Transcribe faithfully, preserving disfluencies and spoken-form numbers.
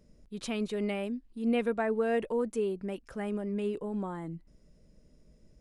You change your name, you never by word or deed make claim on me or mine.